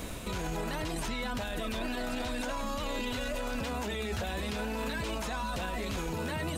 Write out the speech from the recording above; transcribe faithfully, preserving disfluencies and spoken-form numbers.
Nani